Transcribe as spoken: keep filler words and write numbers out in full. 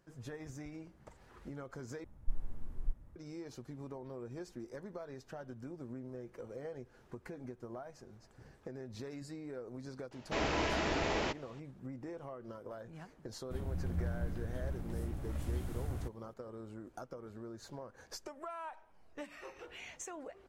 Jay-Z, you know, because they years for people who don't know the history, everybody has tried to do the remake of Annie but couldn't get the license. And then Jay-Z, uh, we just got through talking, you know, he redid Hard Knock Life. Yep. And so they went to the guys that had it and they, they gave it over to him, and I thought it was I thought it was really smart. It's The Rock. So